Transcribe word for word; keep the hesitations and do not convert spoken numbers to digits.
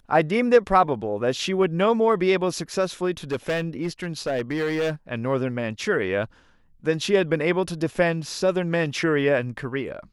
I deemed it probable that she would no more be able successfully to defend eastern Siberia and northern Manchuria than she had been able to defend southern Manchuria and Korea.